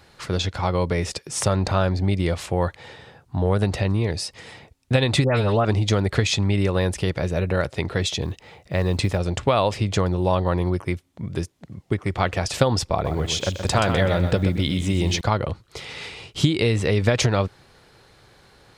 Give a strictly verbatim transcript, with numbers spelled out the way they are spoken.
for the Chicago-based Sun-Times Media for more than ten years. Then in two thousand eleven, he joined the Christian media landscape as editor at Think Christian. And in two thousand twelve, he joined the long-running weekly the weekly podcast Film Spotting, which, which at the time aired on W B E Z in Chicago. He is a veteran of